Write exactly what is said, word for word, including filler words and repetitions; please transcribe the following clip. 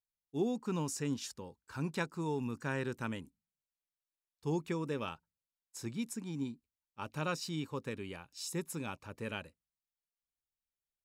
多くの選手と観客を迎えるために、東京では次々に新しいホテルや施設が建てられ、